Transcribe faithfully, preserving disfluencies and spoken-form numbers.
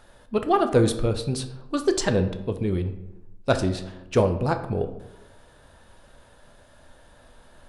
But one of those persons was the tenant of New Inn, that is, John Blackmore.